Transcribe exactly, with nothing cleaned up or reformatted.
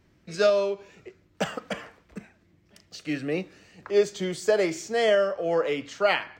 So, excuse me, is to set a snare or a trap.